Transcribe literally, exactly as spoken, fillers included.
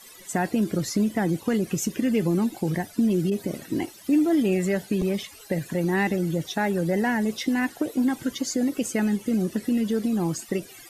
piazzate in prossimità di quelle che si credevano ancora nevi eterne. In Vallese, a Fies, per frenare il ghiacciaio dell'Aletsch, nacque una processione che si è mantenuta fino ai giorni nostri,